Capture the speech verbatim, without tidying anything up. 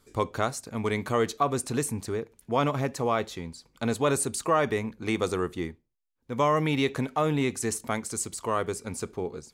podcast and would encourage others to listen to it, why not head to iTunes? And as well as subscribing, leave us a review. Novara Media can only exist thanks to subscribers and supporters.